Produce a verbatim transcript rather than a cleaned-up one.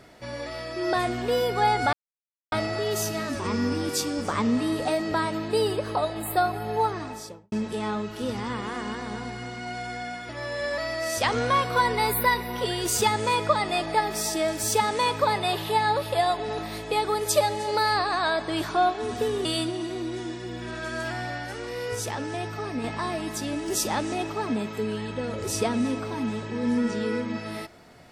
万里月，万里声，万里树，万里烟，万里风霜，我上要行。什么款的杀气，什么款的角色，什么款的枭雄，逼阮策马对风尘。 什么款的爱情，什么款的坠落，什么款的温柔。